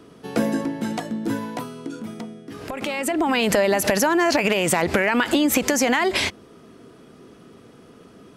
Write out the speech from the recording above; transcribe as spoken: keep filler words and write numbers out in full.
Porque es el momento de las personas, regresa al programa institucional